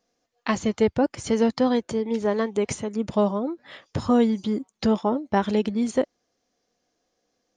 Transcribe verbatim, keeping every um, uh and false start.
À cette époque, ces auteurs étaient mis à l'Index Librorum Prohibitorum par l'Église.